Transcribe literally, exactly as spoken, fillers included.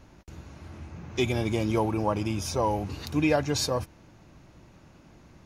Again and again, you wouldn't what it is. So do the address of